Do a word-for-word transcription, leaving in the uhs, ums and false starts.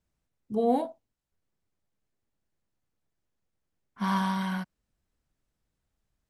뭐? 아,